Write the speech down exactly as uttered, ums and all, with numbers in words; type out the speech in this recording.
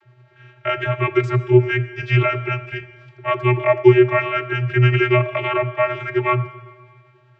ध्यान रख देख सकते हो एक इजी लाइफ टाइम फ्री, मतलब आपको ये कार्ड लाइफ टाइम फ्री में मिलेगा अगर आप कार्ड लेने के बाद